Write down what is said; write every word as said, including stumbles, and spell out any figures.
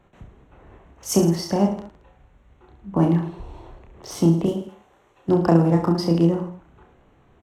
Sin usted, bueno, sin ti, nunca lo hubiera conseguido.